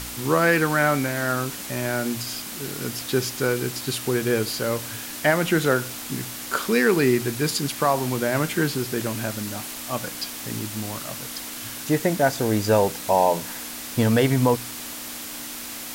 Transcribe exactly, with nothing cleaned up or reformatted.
right around there, and it's just uh, it's just what it is. So amateurs are clearly, the distance problem with amateurs is they don't have enough of it. They need more of it. Do you think that's a result of, you know, maybe most